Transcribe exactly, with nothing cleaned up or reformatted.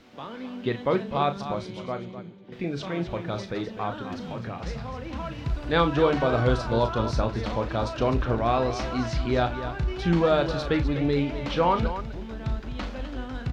Get both parts by subscribing to Hitting the Screen podcast feed after this podcast. Now I'm joined by the host of the Locked On Celtics podcast, John Karalis is here to uh, to speak with me. John,